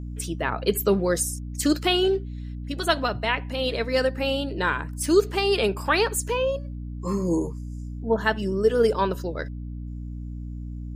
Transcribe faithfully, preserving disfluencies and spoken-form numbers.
teeth out. It's the worst. Tooth pain, people talk about back pain, every other pain. Nah, tooth pain and cramps pain, ooh, will have you literally on the floor.